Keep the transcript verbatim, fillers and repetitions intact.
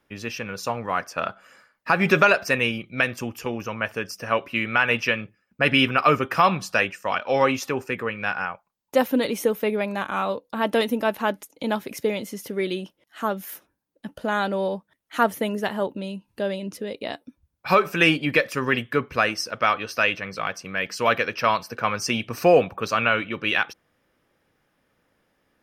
musician and a songwriter. Have you developed any mental tools or methods to help you manage and maybe even overcome stage fright, or are you still figuring that out? Definitely still figuring that out. I don't think I've had enough experiences to really have a plan or have things that help me going into it yet. Hopefully you get to a really good place about your stage anxiety, Meg, so I get the chance to come and see you perform, because I know you'll be absolutely